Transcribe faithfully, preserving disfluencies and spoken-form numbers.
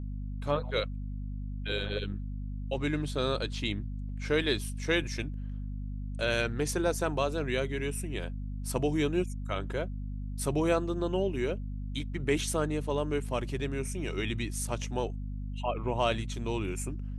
Kanka, eee, o bölümü sana açayım. Şöyle şöyle düşün. Eee, mesela sen bazen rüya görüyorsun ya. Sabah uyanıyorsun kanka. Sabah uyandığında ne oluyor? İlk bir beş saniye falan böyle fark edemiyorsun ya. Öyle bir saçma ha- ruh hali içinde oluyorsun.